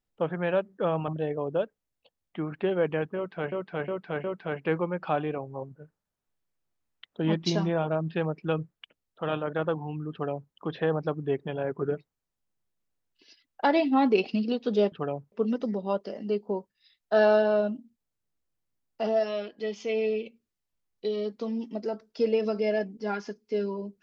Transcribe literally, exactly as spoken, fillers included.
तो फिर मेरा अ, मन रहेगा उधर। ट्यूसडे वेडनेसडे और थर्सडे और थर्सडे और थर्सडे और थर्सडे को मैं खाली रहूंगा उधर। तो ये तीन अच्छा। दिन आराम से मतलब थोड़ा लग रहा था घूम लूँ थोड़ा। कुछ है मतलब देखने लायक उधर? अरे हाँ, देखने के लिए तो थोड़ा। जयपुर में तो बहुत है, देखो। आ, जैसे अ, तुम मतलब किले वगैरह जा सकते हो।